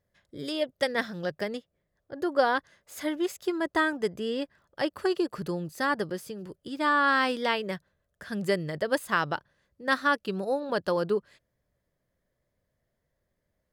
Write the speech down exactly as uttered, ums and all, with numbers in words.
ꯂꯦꯞꯇꯅ ꯍꯪꯂꯛꯀꯅꯤ, ꯑꯗꯨꯒ ꯁꯔꯕꯤꯁꯀꯤ ꯃꯇꯥꯡꯗꯗꯤ ꯑꯩꯈꯣꯏꯒꯤ ꯈꯨꯗꯣꯡꯆꯥꯗꯕꯁꯤꯡꯕꯨ ꯏꯔꯥꯏ ꯂꯥꯏꯅ ꯈꯪꯖꯟꯅꯗꯕ ꯁꯥꯕ ꯅꯍꯥꯛꯀꯤ ꯃꯑꯣꯡ ꯃꯇꯧ ꯑꯗꯨ